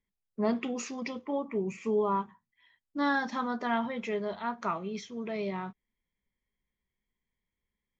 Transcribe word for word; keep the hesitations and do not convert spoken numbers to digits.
能读书就多读书啊。那他们当然会觉得啊，搞艺术类啊，